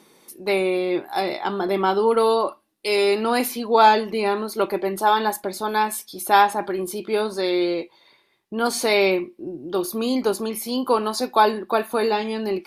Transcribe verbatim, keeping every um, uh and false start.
de, de Maduro eh, no es igual, digamos, lo que pensaban las personas quizás a principios de, no sé, dos mil, dos mil cinco, no sé cuál, cuál fue el año en el